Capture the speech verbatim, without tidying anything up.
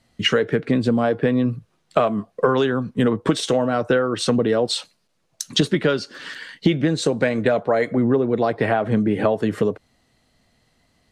Trey Pipkins, in my opinion, um, earlier. You know, put Storm out there or somebody else, just because he'd been so banged up, right? We really would like to have him be healthy for the